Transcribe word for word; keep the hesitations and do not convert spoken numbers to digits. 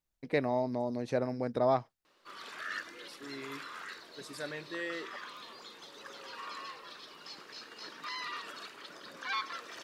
que no, no, no hicieron un buen trabajo. Sí, precisamente.